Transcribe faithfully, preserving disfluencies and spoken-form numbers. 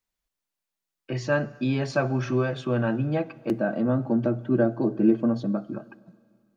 Esan iezaguzue zuen adinak eta eman kontakturako telefono zenbaki bat.